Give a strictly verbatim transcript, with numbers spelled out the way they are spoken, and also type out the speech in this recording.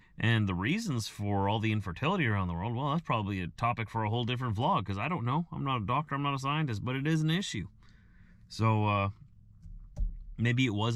And the reasons for all the infertility around the world, well, that's probably a topic for a whole different vlog, because I don't know. I'm not a doctor, I'm not a scientist, but it is an issue. So, uh, maybe it was